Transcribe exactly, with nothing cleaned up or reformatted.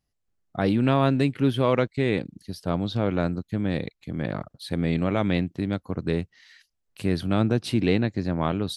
Hay una banda incluso ahora que, que estábamos hablando que me, que me, se me vino a la mente y me acordé que es una banda chilena que se llamaba Los